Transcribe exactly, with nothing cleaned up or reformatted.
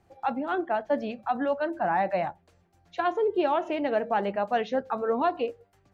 अभियान का सजीव अवलोकन कराया गया। शासन की ओर से नगर पालिका परिषद अमरोहा के